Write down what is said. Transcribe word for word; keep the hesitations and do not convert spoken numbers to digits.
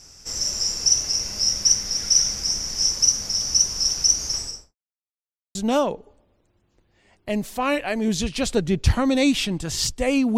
No. And find, I mean, it was just a determination to stay with